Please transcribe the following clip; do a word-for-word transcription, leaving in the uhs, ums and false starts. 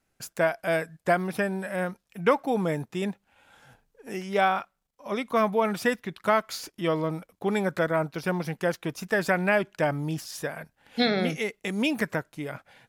tämmöisen dokumentin, ja olikohan vuonna seitsemänkymmentäkaksi, jolloin kuningatar antoi semmoisen käskyn, että sitä ei saa näyttää missään. Hmm. Minkä takia?